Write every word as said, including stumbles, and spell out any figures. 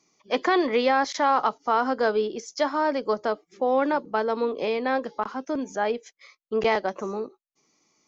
އެކަން ރިޔާޝާ އަށް ފާހަގަވީ އިސްޖަހާލި ގޮތަށް ފޯނަށް ބަލަމުން އޭނާގެ ފަހަތުން ޒައިފް ހިނގައިގަތުމުން